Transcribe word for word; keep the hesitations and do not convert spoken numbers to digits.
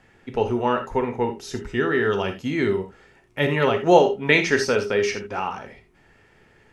people who aren't quote unquote superior like you. And you're like, well, nature says they should die.